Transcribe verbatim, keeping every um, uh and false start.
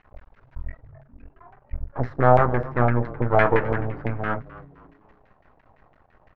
A smaller discount is provided when using them.